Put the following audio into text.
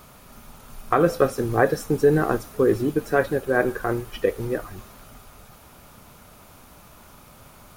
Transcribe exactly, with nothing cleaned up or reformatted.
Alles, was im weitesten Sinne als Poesie bezeichnet werden kann, stecken wir ein.